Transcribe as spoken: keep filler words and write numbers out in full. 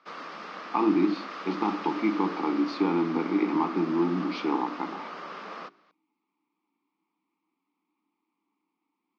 Aldiz, ez da tokiko tradizioaren berri ematen duen museo bakarra.